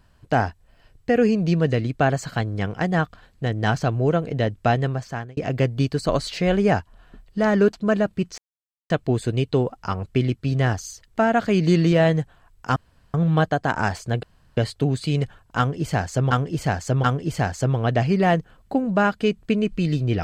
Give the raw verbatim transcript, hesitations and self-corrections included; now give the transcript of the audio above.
Ta, pero hindi madali para sa kanyang anak na nasa murang edad pa na masanay agad dito sa Australia, lalo't malapit sa puso nito ang Pilipinas. Para kay Lilian, ang, ang matataas na gastusin ang isa sa mga isa sa mga isa sa mga dahilan kung bakit pinipili nila